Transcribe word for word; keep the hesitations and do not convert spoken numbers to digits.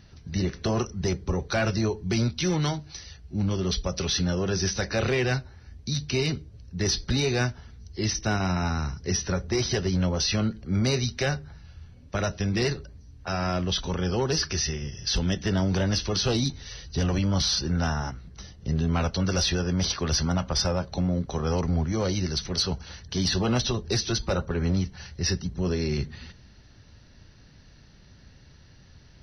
director de Procardio veintiuno, uno de los patrocinadores de esta carrera, y que despliega esta estrategia de innovación médica para atender a los corredores que se someten a un gran esfuerzo ahí. Ya lo vimos en la en el maratón de la Ciudad de México la semana pasada, como un corredor murió ahí del esfuerzo que hizo. Bueno, esto esto es para prevenir ese tipo de